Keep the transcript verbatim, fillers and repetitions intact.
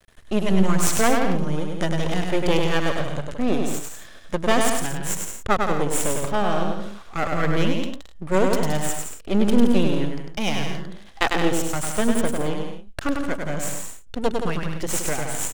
Even more strikingly than the everyday habit of the priests, the vestments, properly so called, are ornate, grotesque, inconvenient, and, at least ostensibly, comfortless, to the point of distress.